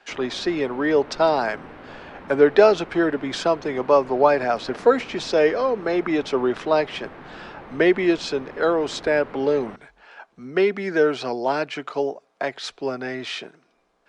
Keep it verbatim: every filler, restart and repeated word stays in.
actually see in real time. And there does appear to be something above the White House. At first you say, oh, maybe it's a reflection. Maybe it's an aerostat balloon. Maybe there's a logical explanation.